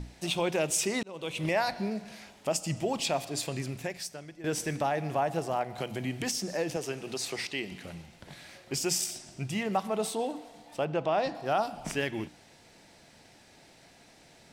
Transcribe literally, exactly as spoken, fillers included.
was ich heute erzähle und euch merken, was die Botschaft ist von diesem Text, damit ihr das den beiden weitersagen könnt, wenn die ein bisschen älter sind und das verstehen können. Ist das ein Deal? Machen wir das so? Seid ihr dabei? Ja? Sehr gut.